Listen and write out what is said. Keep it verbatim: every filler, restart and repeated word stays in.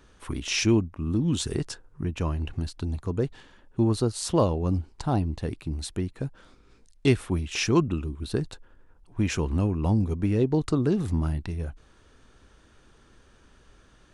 "If we should lose it," rejoined Mister Nickleby, who was a slow and time-taking speaker, "if we should lose it, we shall no longer be able to live, my dear."